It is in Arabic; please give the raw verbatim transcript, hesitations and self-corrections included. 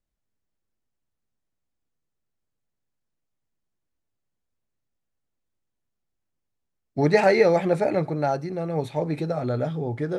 ودي حقيقة، واحنا فعلا كنا قاعدين انا واصحابي كده على القهوة وكده.